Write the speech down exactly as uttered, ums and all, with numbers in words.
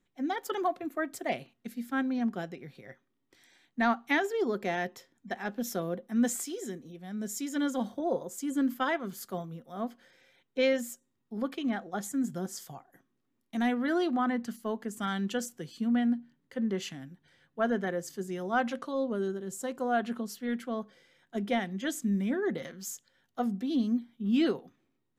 And that's what I'm hoping for today. If you find me, I'm glad that you're here. Now, as we look at the episode and the season even, the season as a whole, season five of Skull Meatloaf is looking at lessons thus far. And I really wanted to focus on just the human condition, whether that is physiological, whether that is psychological, spiritual, again, just narratives of being you.